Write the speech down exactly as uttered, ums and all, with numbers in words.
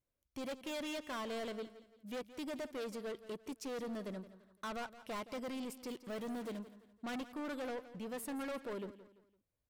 തിരക്കേറിയ കാലയളവിൽ വ്യക്തിഗത പേജുകൾ എത്തിച്ചേരുന്നതിനും അവ കാറ്റഗറി ലിസ്റ്റിൽ വരുന്നതിനും മണിക്കൂറുകളോ ദിവസങ്ങളോ പോലും